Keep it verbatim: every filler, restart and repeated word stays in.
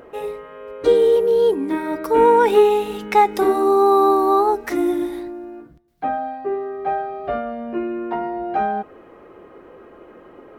君の声が遠く